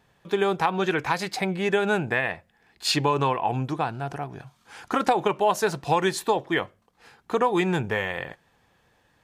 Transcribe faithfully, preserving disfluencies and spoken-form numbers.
들려온 단무지를 다시 챙기려는데 집어넣을 엄두가 안 나더라고요. 그렇다고 그걸 버스에서 버릴 수도 없고요. 그러고 있는데